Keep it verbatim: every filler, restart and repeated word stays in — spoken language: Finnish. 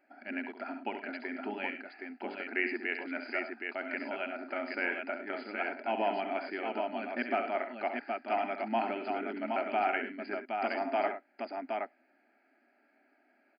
ennen kuin tähän podcastiin tuli, koska kriisiviestinnässä kaikkein olennaisinta on se, että jos lähdet avaamaan asioita, olet epätarkka, tai annat mahdollisuuden ymmärtää väärin, niin se tasan tarkka.